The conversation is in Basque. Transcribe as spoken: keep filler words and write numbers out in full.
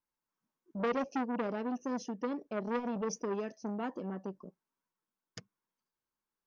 Bere figura erabiltzen zuten herriari beste oihartzun bat emateko.